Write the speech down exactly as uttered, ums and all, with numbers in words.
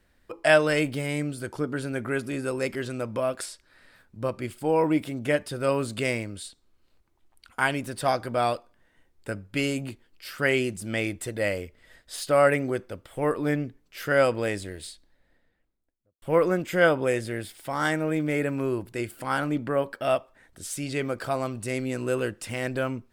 L A games, the Clippers and the Grizzlies, the Lakers and the Bucks. But before we can get to those games, I need to talk about the big trades made today, starting with the Portland Trailblazers. Portland Trailblazers finally made a move. They finally broke up the C J McCollum, Damian Lillard tandem.